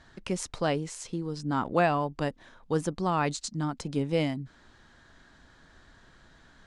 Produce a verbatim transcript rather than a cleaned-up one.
his place. He was not well, but was obliged not to give in.